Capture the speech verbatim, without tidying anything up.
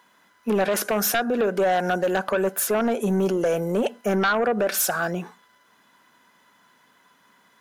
Il responsabile odierno della collezione I Millenni è Mauro Bersani.